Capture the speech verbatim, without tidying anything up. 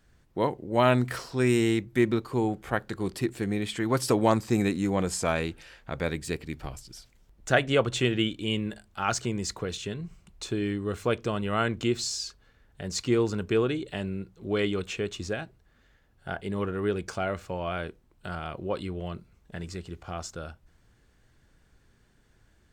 Well, one clear biblical practical tip for ministry. What's the one thing that you want to say about executive pastors? Take the opportunity in asking this question to reflect on your own gifts and skills and ability and where your church is at uh, in order to really clarify uh, what you want an executive pastor